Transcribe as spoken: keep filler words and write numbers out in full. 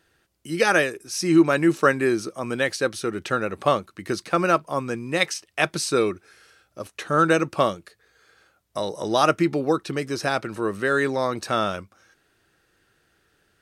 You got to see who my new friend is on the next episode of Turned Out a Punk, because coming up on the next episode of Turned Out a Punk, a, a lot of people worked to make this happen for a very long time.